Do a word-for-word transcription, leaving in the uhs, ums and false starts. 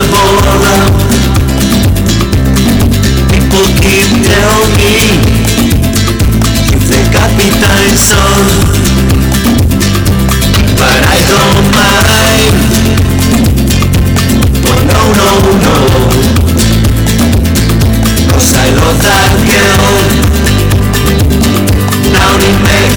People keep telling me they got me dying some, but I don't mind. Oh no, no, no, 'cause I love that girl down in Mexico.